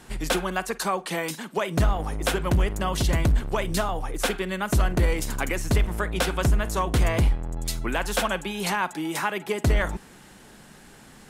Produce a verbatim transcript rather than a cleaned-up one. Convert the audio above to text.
is doing lots of cocaine. Wait, no, it's living with no shame. Wait, no, it's sleeping in on Sundays. I guess it's different for each of us and that's okay. Well, I just wanna be happy. How to get there?